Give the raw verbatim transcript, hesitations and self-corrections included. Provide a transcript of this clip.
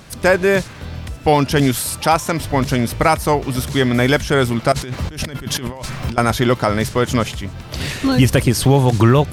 Wtedy w połączeniu z czasem, w połączeniu z pracą uzyskujemy najlepsze rezultaty, pyszne pieczywo dla naszej lokalnej społeczności. No i jest takie słowo glock